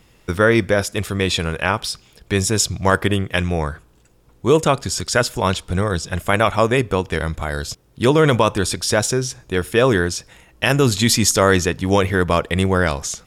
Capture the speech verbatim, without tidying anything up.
the very best information on apps, business, marketing, and more. We'll talk to successful entrepreneurs and find out how they built their empires. You'll learn about their successes, their failures, and those juicy stories that you won't hear about anywhere else.